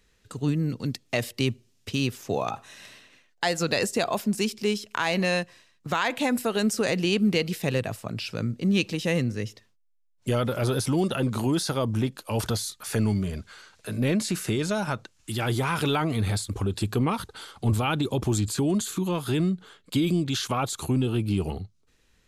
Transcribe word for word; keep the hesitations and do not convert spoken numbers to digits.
Grünen und F D P vor. Also da ist ja offensichtlich eine Wahlkämpferin zu erleben, der die Fälle davon schwimmen, in jeglicher Hinsicht. Ja, also es lohnt ein größerer Blick auf das Phänomen. Nancy Faeser hat ja jahrelang in Hessen Politik gemacht und war die Oppositionsführerin gegen die schwarz-grüne Regierung.